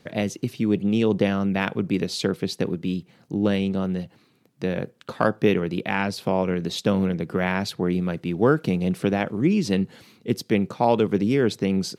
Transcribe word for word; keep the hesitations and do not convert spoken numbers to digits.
As if you would kneel down, that would be the surface that would be laying on the, the carpet or the asphalt or the stone or the grass where you might be working. And for that reason, it's been called over the years things